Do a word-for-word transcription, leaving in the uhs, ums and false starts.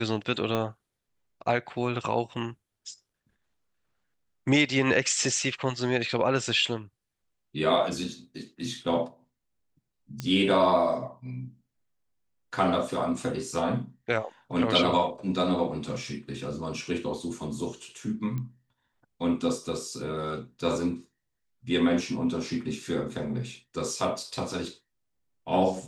gesund wird oder Alkohol, Rauchen, Medien exzessiv konsumieren. Ich glaube, alles ist schlimm. Ja, also ich, ich, ich glaube, jeder kann dafür anfällig sein Ja, und glaube ich dann auch. aber, und dann aber unterschiedlich. Also man spricht auch so von Suchttypen und dass das, äh, da sind wir Menschen unterschiedlich für empfänglich. Das hat tatsächlich auch